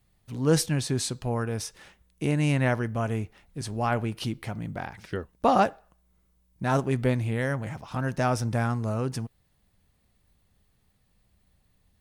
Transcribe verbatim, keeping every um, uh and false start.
listeners who support us, any and everybody is why we keep coming back. Sure. But now that we've been here and we have one hundred thousand downloads and